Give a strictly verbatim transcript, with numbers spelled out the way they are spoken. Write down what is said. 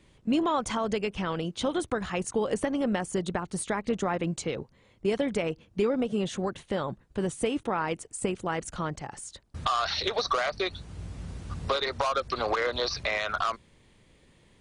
Meanwhile, in Talladega County, Childersburg High School is sending a message about distracted driving too. The other day, they were making a short film for the Safe Rides, Safe Lives contest. Uh, it was graphic, but it brought up an awareness, and I'm